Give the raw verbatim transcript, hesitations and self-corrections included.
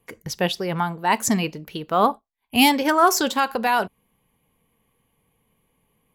especially among vaccinated people. And he'll also talk about